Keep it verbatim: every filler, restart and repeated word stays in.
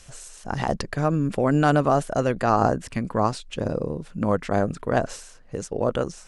I had to come, for none of us other gods can cross Jove, nor transgress his orders.